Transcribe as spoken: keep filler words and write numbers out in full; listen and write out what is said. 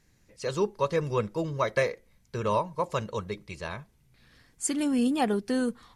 sẽ giúp có thêm nguồn cung ngoại tệ, từ đó góp phần ổn định tỷ giá. Xin lưu ý nhà đầu tư,